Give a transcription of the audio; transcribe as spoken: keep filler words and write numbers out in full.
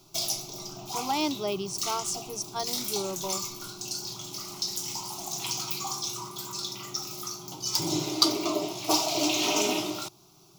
The landlady's gossip is unendurable.